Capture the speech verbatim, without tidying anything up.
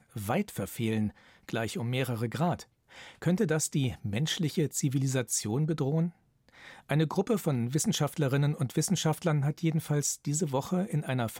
weit verfehlen, gleich um mehrere Grad. Könnte das die menschliche Zivilisation bedrohen? Eine Gruppe von Wissenschaftlerinnen und Wissenschaftlern hat jedenfalls diese Woche in einer